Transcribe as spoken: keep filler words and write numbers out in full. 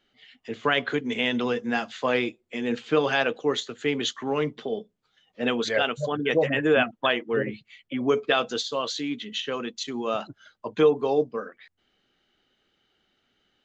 and Frank couldn't handle it in that fight. And then Phil had, of course, the famous groin pull. And it was yeah. kind of funny at the end of that fight where he, he whipped out the sausage and showed it to uh, a Bill Goldberg.